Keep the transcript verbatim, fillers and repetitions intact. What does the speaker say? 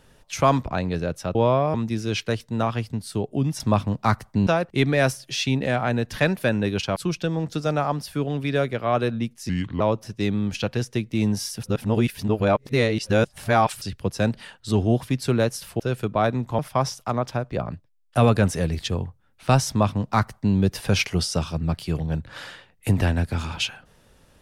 Trump eingesetzt hat. Um diese schlechten Nachrichten zu uns machen Aktenzeit. Eben erst schien er eine Trendwende geschafft. Zustimmung zu seiner Amtsführung wieder. Gerade liegt sie laut dem Statistikdienst der ist fünfzig Prozent so hoch wie zuletzt für Biden kommt fast anderthalb Jahren. Aber ganz ehrlich, Joe, was machen Akten mit Verschlusssachen-Markierungen in deiner Garage?